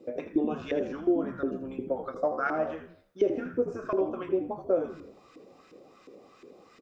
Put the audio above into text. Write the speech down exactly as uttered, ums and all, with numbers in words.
a tecnologia ajuda, então diminui um pouco a saudade. E aquilo que você falou também é importante.